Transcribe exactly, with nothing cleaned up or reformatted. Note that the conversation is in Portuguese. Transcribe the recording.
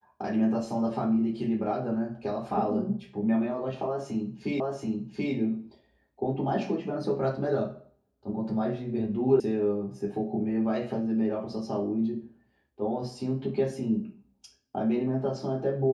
a alimentação da família equilibrada, né? Que ela fala. Uhum. Tipo, minha mãe ela gosta de falar assim, filho, fala assim, filho, quanto mais cor tiver no seu prato, melhor. Então, quanto mais de verdura você, você for comer, vai fazer melhor para sua saúde. Então, eu sinto que, assim, a minha alimentação é até boa.